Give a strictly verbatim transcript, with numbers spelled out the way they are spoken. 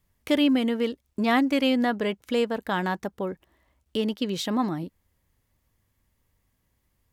Bakery മെനുവിൽ ഞാൻ തിരയുന്ന ബ്രെഡ് ഫ്ലേവർ കാണാത്തപ്പോൾ എനിക്ക് വിഷമമായി.